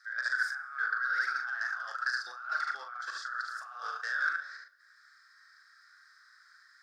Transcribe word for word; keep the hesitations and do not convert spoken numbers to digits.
as their founder really can kind of help, because a lot of people actually start to follow them